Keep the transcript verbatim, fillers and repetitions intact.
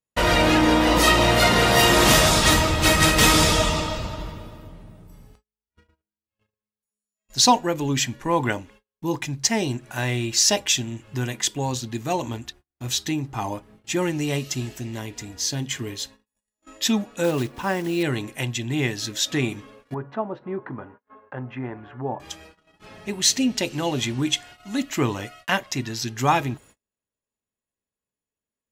The Salt Revolution programme will contain a section that explores the development of steam power during the eighteenth and nineteenth centuries. Two early pioneering engineers of steam were Thomas Newcomen and James Watt. It was steam technology which literally acted as the driving